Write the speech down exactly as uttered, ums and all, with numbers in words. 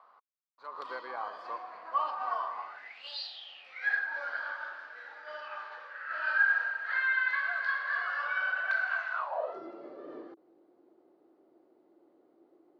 Gioco del rialzo.